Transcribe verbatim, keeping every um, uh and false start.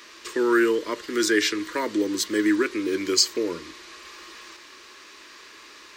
Tutorial optimization problems may be written in this form.